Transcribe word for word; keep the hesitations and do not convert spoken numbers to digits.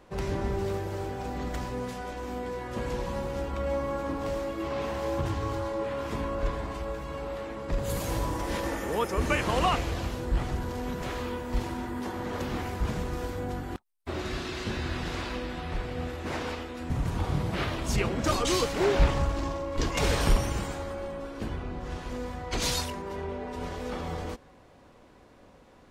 我准备好了。狡诈恶徒！